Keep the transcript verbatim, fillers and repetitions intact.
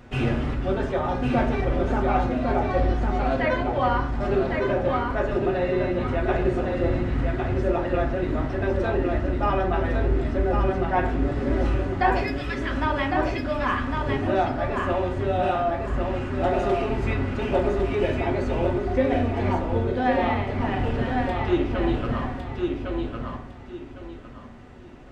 我的小孩不在这个上大学，在老家上大学。在中国，在中国。但是我们呢，以前买的是呢，以前买的是来来这里嘛，现在这里来这里大了嘛，现在大了嘛，干挺了。当时怎么想到来墨西哥啊？到来墨西哥啊？那个时候是，那个时候是，那个时候中心中国不是地的，那个时候现在那个时候对对对，这里生意很好，这里生意很好。